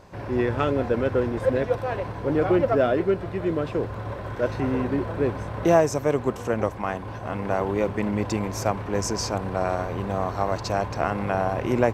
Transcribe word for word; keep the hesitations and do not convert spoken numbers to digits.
He hung the medal in his neck. When you're going there, are you going to give him a show that he craves? Yeah, he's a very good friend of mine, and uh, we have been meeting in some places and uh, you know, have a chat, and uh, he likes